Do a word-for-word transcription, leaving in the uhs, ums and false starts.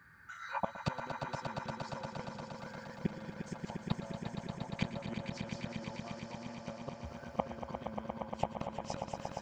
Actualmente el cementerio está operando. Esta cantidad que la violencia se ha ido aumentando, ha ido cogiendo nuevos fortalezas.